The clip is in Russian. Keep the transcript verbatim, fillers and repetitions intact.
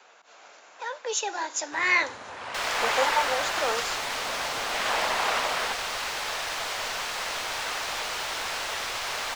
Я могу ошибаться, мам. Я тоже могу устроить.